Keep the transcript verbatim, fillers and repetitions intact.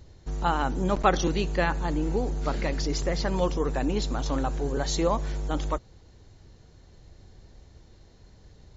Uh, no perjudica a ningú, perquè existeixen molts organismes on la població doncs, pot